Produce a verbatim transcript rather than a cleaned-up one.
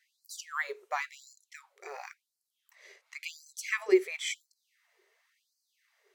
story by the the, uh, the guy that's heavily featured